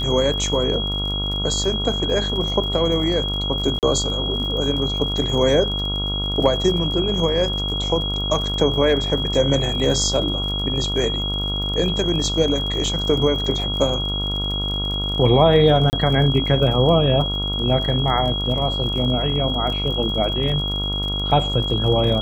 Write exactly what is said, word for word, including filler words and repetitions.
هوايات شوية، بس انت في الاخر بتحط اولويات، تحط الدراسة الاول وبعدين بتحط الهوايات، وبعدين من ضمن الهوايات بتحط اكتر هواية بتحب تعملها اللي هي السلة. بالنسبة لي انت، بالنسبة لك ايش اكتر هواية كنت بتحبها؟ والله أنا كان عندي كذا هواية، لكن مع الدراسة الجامعية ومع الشغل بعدين خفت الهوايات.